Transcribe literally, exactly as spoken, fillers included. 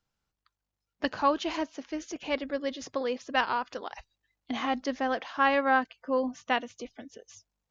The culture had sophisticated religious beliefs about afterlife, and had developed hierarchical status differences.